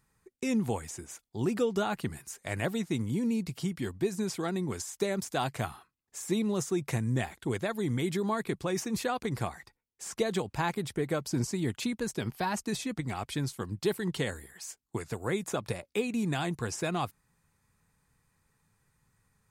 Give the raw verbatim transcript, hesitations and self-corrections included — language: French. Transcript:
Invoices, legal documents, and everything you need to keep your business running with Stamps dot com. Seamlessly connect with every major marketplace and shopping cart. Schedule package pickups and see your cheapest and fastest shipping options from different carriers with rates up to eighty-nine percent off.